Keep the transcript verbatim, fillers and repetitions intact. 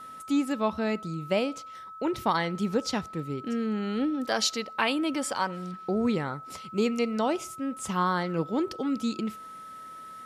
Diese Woche die Welt und vor allem die Wirtschaft bewegt. Mm, da steht einiges an. Oh ja, neben den neuesten Zahlen rund um die Inflation